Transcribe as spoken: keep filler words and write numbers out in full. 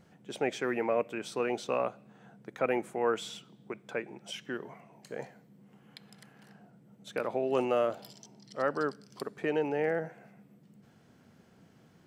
Just make sure when you mount your slitting saw, the cutting force would tighten the screw. Okay. It's got a hole in the arbor, put a pin in there.